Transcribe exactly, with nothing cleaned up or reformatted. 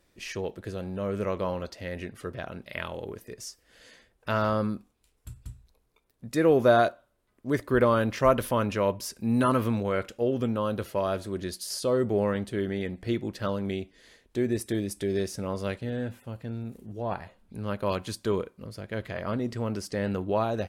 short because I know that I'll go on a tangent for about an hour with this. Um, did all that with Gridiron, tried to find jobs. None of them worked. All the nine to fives were just so boring to me, and people telling me, do this, do this, do this. And I was like, yeah, fucking why? And like, oh, just do it. And I was like, okay, I need to understand the why the